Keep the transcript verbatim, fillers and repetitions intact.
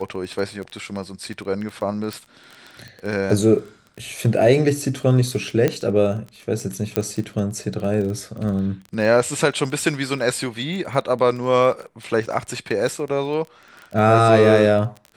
Auto. Ich weiß nicht, ob du schon mal so ein Citroën gefahren bist. Äh, Also, ich finde eigentlich Citroën nicht so schlecht, aber ich weiß jetzt nicht, was Citroën C drei ist. Ähm, Naja, es ist halt schon ein bisschen wie so ein S U V, hat aber nur vielleicht achtzig P S oder so. ah, ja, Also ja.